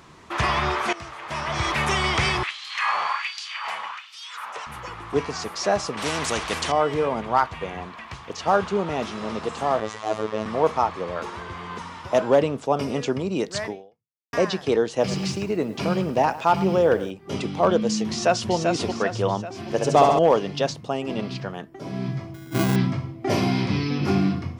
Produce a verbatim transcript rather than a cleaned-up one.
With the success of games like Guitar Hero and Rock Band, it's hard to imagine when the guitar has ever been more popular. At Reading Fleming Intermediate School, educators have succeeded in turning that popularity into part of a successful music curriculum that's about more than just playing an instrument.